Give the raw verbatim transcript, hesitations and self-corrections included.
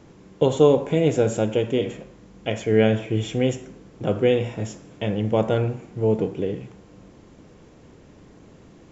also pain is a subjective experience which means the brain has an important role to play